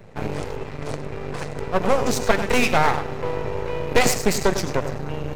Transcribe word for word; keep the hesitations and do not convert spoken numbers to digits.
और वो उस कंट्री का बेस्ट पिस्टल शूटर था।